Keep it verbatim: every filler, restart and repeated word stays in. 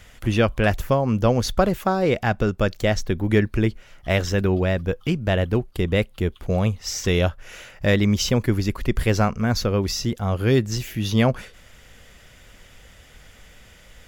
plusieurs plateformes dont Spotify, Apple Podcast, Google Play, R Z O Web et balado québec point c a. Euh, l'émission que vous écoutez présentement sera aussi en rediffusion